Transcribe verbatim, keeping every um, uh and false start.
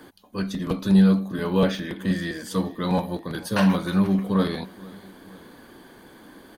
Bakiri bato, nyirakuru yabashije kwizihiza isabukuru y'amavuko ndetse bamaze no gukura yongera